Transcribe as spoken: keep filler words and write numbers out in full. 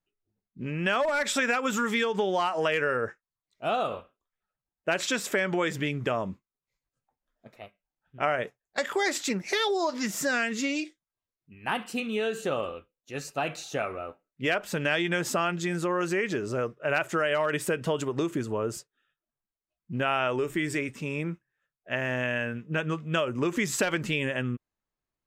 No, actually, that was revealed a lot later. Oh. That's just fanboys being dumb. Okay. All right. A question. How old is Sanji? nineteen years old, just like Zoro. Yep, so now you know Sanji and Zoro's ages. Uh, and after I already said, told you what Luffy's was. Nah, Luffy's eighteen. And no, no, no, Luffy's seventeen and